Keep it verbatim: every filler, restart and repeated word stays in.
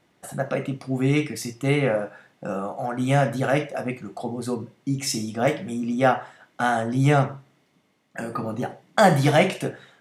Ça n'a pas été prouvé que c'était euh, euh, en lien direct avec le chromosome X et Y, mais il y a un lien, euh, comment dire, indirect